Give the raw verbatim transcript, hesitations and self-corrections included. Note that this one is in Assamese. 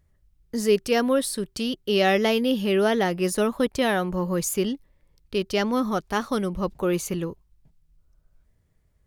যেতিয়া মোৰ ছুটী এয়াৰলাইনে হেৰুওৱা লাগেজৰ সৈতে আৰম্ভ হৈছিল তেতিয়া মই হতাশ অনুভৱ কৰিছিলোঁ।